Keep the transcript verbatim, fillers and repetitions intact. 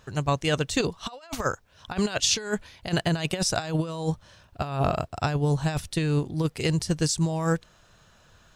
about the other two. However, I'm not sure, and, and I guess I will uh, I will have to look into this more.